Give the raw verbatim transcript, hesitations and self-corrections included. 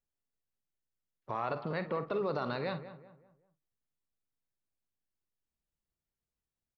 भारत में टोटल बताना क्या?